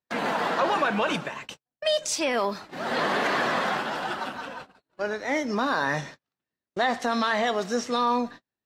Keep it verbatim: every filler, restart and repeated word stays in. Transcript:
I want my money back. Me too. But it ain't mine. Last time I had was this long,